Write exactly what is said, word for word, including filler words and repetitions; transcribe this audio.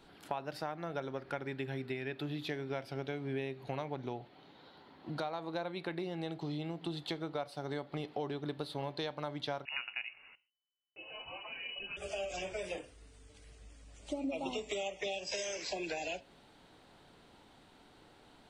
Father ਸਾਹਿਬ ਨਾਲ ਗੱਲਬਾਤ ਕਰਦੇ ਦਿਖਾਈ ਦੇ ਰਹੇ। ਤੁਸੀਂ ਚੈੱਕ ਕਰ ਸਕਦੇ ਹੋ ਵਿਵੇਕ ਹੋਣਾ ਵੱਲੋਂ ਗਾਲਾਂ ਵਗੈਰਾ ਵੀ ਕੱਢੀ ਜਾਂਦੀਆਂ ਨੇ ਖੁਸ਼ੀ ਨੂੰ। ਤੁਸੀਂ ਚੈੱਕ ਕਰ ਸਕਦੇ ਹੋ, ਆਪਣੀ ਆਡੀਓ ਕਲਿੱਪ ਸੁਣੋ ਤੇ ਆਪਣਾ ਵਿਚਾਰ। अभी तो प्यार प्यार से समझा रहा।